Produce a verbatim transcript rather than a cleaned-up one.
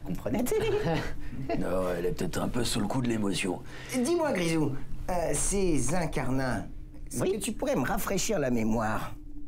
Comprenez-vous? Non, elle est peut-être un peu sous le coup de l'émotion. Dis-moi, Grisou, euh, ces incarnats, est-ce oui? que tu pourrais me rafraîchir la mémoire?